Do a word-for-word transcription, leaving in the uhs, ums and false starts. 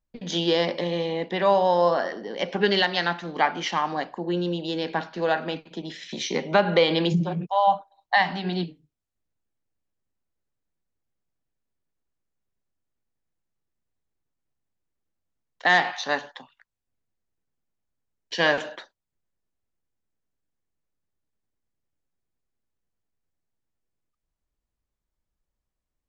allergie, eh, però eh, è proprio nella mia natura, diciamo, ecco, quindi mi viene particolarmente difficile. Va bene, mi sto un po'... Eh, dimmi, dimmi. Eh, certo, certo.